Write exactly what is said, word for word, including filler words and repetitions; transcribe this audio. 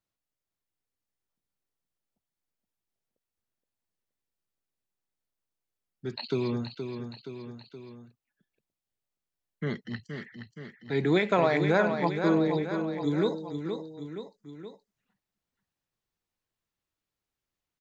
Betul, betul, betul, betul. Mhm, mhm, mhm. By the way kalau Enggar waktu dulu dulu dulu dulu